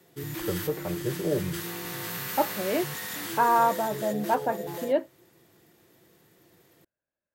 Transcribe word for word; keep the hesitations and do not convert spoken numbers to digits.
Die schwimmt bekanntlich oben. Okay, aber wenn Wasser gefriert,